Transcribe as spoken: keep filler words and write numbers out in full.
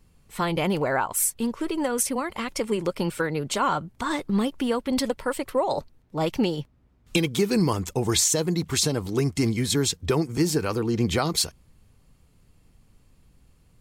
find anywhere else, including those who aren't actively looking for a new job, but might be open to the perfect role, like me. In a given month, over seventy percent of LinkedIn users don't visit other leading job sites.